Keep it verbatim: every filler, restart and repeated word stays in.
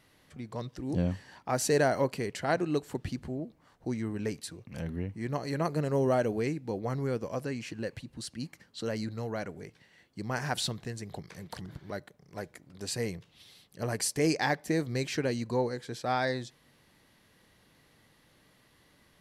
gone through, yeah. I'll say that, okay, try to look for people who you relate to. I agree. You're not, you're not going to know right away, but one way or the other, you should let people speak so that you know right away. You might have some things in, com- in com- like like the same. Like, stay active. Make sure that you go exercise.